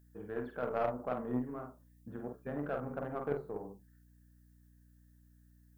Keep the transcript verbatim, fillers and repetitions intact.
às vezes casado com a mesma, divorciando e casando com a mesma pessoa.